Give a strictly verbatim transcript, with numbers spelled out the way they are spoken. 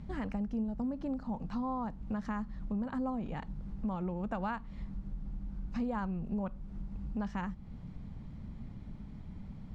อาหารการกินเราต้องไม่กินของทอดนะคะมันอร่อยอะหมอรู้แต่ว่าพยายามงดนะคะ